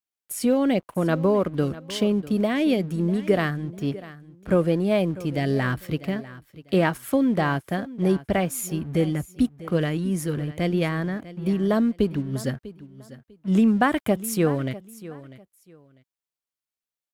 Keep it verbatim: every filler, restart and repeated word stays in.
con a bordo centinaia di migranti provenienti dall'Africa e affondata nei pressi della piccola isola italiana di Lampedusa. L'imbarcazione